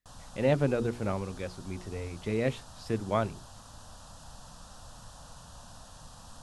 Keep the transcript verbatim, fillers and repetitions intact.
And I have another phenomenal guest with me today, Jayesh Sidhwani.